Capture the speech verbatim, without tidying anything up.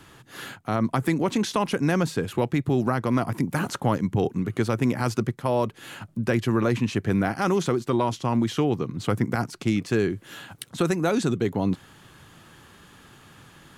Um, I think watching Star Trek Nemesis, while people rag on that, I think that's quite important because I think it has the Picard-Data relationship in there. And also it's the last time we saw them. So I think that's key too. So I think those are the big ones.